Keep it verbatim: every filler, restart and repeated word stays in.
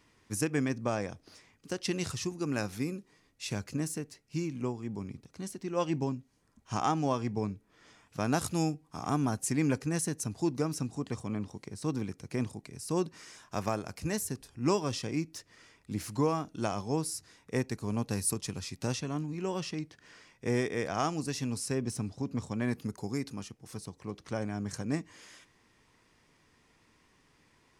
וזה באמת בעיה. מצד שני, חשוב גם להבין שהכנסת היא לא ריבונית. הכנסת היא לא הריבון. העם הוא הריבון. ואנחנו, העם, מאצילים לכנסת סמכות, גם סמכות לכונן חוקי יסוד ולתקן חוקי יסוד, אבל הכנסת לא רשאית לפגוע, להרוס את עקרונות היסוד של השיטה שלנו, היא לא רשאית. העם הוא זה שנושא בסמכות מכוננת מקורית, מה שפרופסור קלוד קליין היה מכנה,